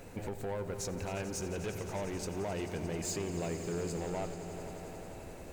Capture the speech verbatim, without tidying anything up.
thankful for, but sometimes in the difficulties of life, it may seem like there isn't a lot